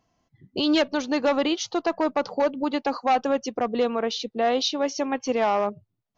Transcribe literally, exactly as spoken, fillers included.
И нет нужды говорить, что такой подход будет охватывать и проблему расщепляющегося материала.